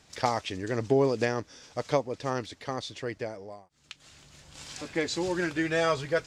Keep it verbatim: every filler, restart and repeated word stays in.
concoction. You're going to boil it down a couple of times to concentrate that lot. Okay, so what we're going to do now is we got